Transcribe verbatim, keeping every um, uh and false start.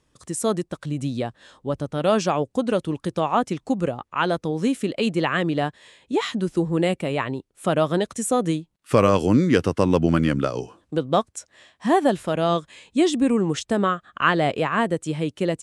الاقتصاد التقليدية، وتتراجع قدرة القطاعات الكبرى على توظيف الأيدي العاملة، يحدث هناك يعني فراغ اقتصادي. فراغ يتطلب من يملأه. بالضبط. هذا الفراغ يجبر المجتمع على إعادة هيكلة